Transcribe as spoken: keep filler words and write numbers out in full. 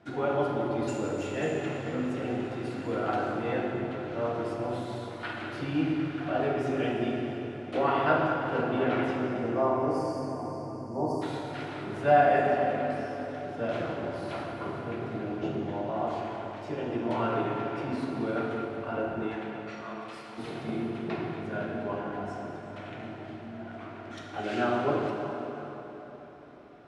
Square was multi-square check, multi-square عددين ناقص نص تي، بعدين بصير عندي واحد تربيع تي ناقص نص زائد زائد نص، بصير عندي معادلة تي سكوير على اثنين ناقص تي زائد واحد. هلا ناخذ